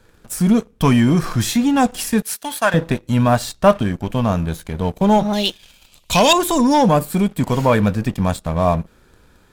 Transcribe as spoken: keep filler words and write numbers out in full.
するという不思議な季節とされていましたということなんですけど、この、はい、カワウソウオを祀るっていう言葉が今出てきましたが、